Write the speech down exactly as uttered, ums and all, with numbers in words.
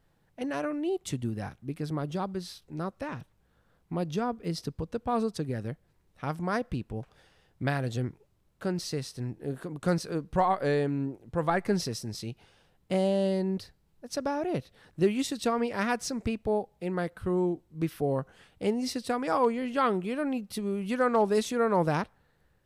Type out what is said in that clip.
And I don't need to do that because my job is not that. My job is to put the puzzle together, have my people manage them, consistent, uh, cons uh, pro um, provide consistency, and that's about it. They used to tell me, I had some people in my crew before, and they used to tell me, oh, you're young, you don't need to, you don't know this, you don't know that.